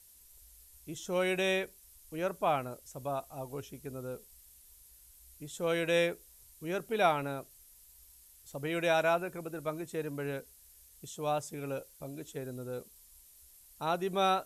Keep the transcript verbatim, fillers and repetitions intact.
ഈശോയുടെ ഉയർപ്പാണ് സഭ ആഘോഷിക്കുന്നത്. ഈശോയുടെ ഉയർപ്പിലാണ് സഭയുടെ ആരാധനക്രമത്തിൽ പങ്കുചേരുമ്പോൾ വിശ്വാസികൾ പങ്കുചേരുന്നത്. ആദിമ